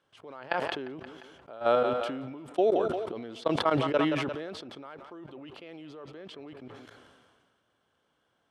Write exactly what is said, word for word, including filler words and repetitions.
when I have to, uh, to move forward. I mean, sometimes you got to use your bench, and tonight proved that we can use our bench and we can